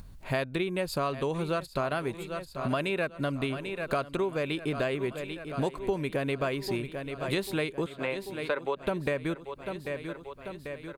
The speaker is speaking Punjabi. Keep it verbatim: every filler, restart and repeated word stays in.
ਹੈਦਰੀ ਨੇ ਸਾਲ ਦੋ ਹਜ਼ਾਰ ਸਤਾਰਾਂ ਵਿੱਚ ਮਨੀ ਰਤਨਮ ਦੀ ਕਾਤਰੂ ਵੇਲੀਇਦਾਈ ਵਿੱਚ ਮੁੱਖ ਭੂਮਿਕਾ ਨਿਭਾਈ ਸੀ, ਜਿਸ ਲਈ ਉਸ ਨੇ ਸਰਬੋਤਮ ਡੈਬਿਊ